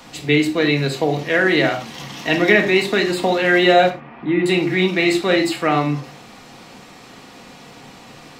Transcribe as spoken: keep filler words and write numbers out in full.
base plating this whole area. And we're going to base plate this whole area using green base plates from